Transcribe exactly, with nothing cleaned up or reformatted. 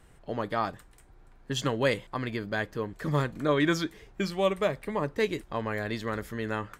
Oh my god. There's no way. I'm gonna give it back to him. Come on. No, he doesn't. He doesn't want it back. Come on, take it. Oh my god, he's running for me now.